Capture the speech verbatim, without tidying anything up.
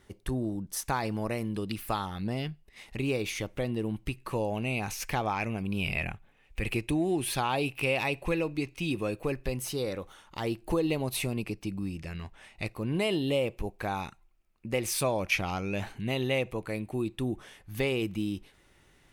e tu stai morendo di fame, riesci a prendere un piccone e a scavare una miniera, perché tu sai che hai quell'obiettivo, hai quel pensiero, hai quelle emozioni che ti guidano. Ecco, nell'epoca del social, nell'epoca in cui tu vedi